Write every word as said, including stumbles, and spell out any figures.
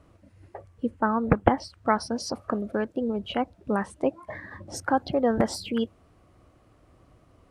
He found the best process of converting reject plastic scattered on the street